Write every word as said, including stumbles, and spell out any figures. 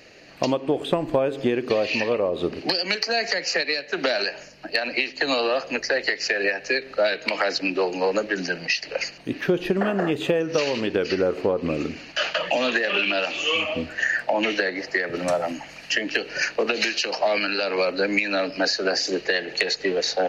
Amma doxsan faiz geri qayıtmağa razıdır. Bu mütləq əksəriyyəti bəli. Yəni ilkin olaraq mütləq əksəriyyəti qayıtmaq həcmində olduğunu bildirmişdilər. E, köçürmə neçə il davam edə bilər Fuad müəllim? Onu deyə bilmərəm. Onu dəqiq deyə bilmərəm. Çünki orada bir çox amillər var da, mina məsələsidir, təhlükəsizlik və s.